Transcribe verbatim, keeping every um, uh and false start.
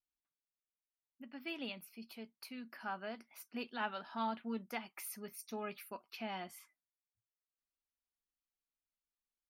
The pavilions featured two covered, split-level hardwood decks with storage for chairs.